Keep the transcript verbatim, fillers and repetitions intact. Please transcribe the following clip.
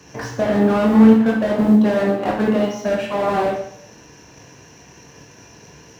that are normally forbidden during everyday social life.